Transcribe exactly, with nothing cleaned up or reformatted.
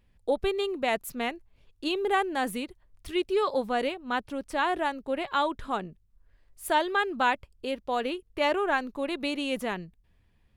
Opening batsman Imran নাজির তৃতীয় ওভারে মাত্র চার রান করে আউট হন, সলমন বাট এর পরেই তেরো রান করে বেরিয়ে যান।